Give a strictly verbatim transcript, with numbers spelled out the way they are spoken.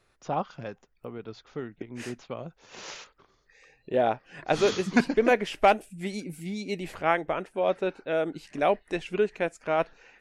Zachheit, habe ich das Gefühl, gegen die zwei. Ja, also ich bin mal gespannt, wie, wie ihr die Fragen beantwortet. Ähm, ich glaube, der Schwierigkeitsgrad